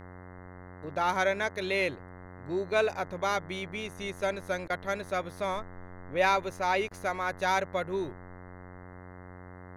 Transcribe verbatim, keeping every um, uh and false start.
उदाहरणक लेल, गूगल अथवा बीबीसी सन संगठन सभसँ व्यावसायिक समाचार पढ़ू।